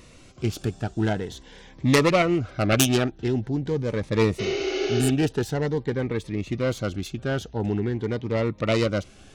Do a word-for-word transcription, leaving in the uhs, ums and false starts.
espectaculares. No verán, a Mariña é un punto de referencia. Dende este sábado quedan restringidas as visitas ao monumento natural Praia das